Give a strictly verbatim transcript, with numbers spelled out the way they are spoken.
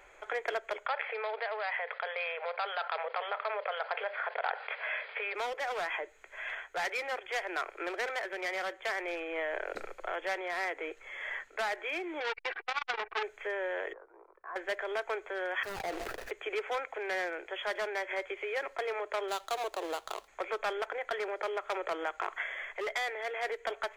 تقريبا ثلاث طلقات في موضع واحد. قال لي مطلقة مطلقة مطلقة ثلاث خطرات في موضع واحد. بعدين رجعنا من غير ما أذن، يعني رجعني رجعني عادي. بعدين كنت عزك الله كنت حائل في التليفون، كنا تشاجرنا هاتفيا. قال لي مطلقة مطلقة، قلت له طلقني، قال لي مطلقة مطلقة. الآن هل هذه الطلقة